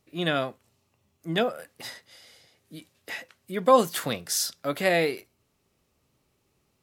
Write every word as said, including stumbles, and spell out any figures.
you know, no, you're both twinks, okay?